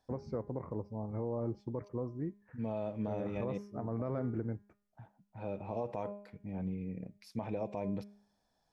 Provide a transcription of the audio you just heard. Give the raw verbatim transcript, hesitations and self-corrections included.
خلاص يعتبر خلصنا اللي هو السوبر كلاس دي. ما ما آه يعني خلاص عملنا لها امبلمنت. ه- هقطعك، يعني تسمح لي اقطعك بس.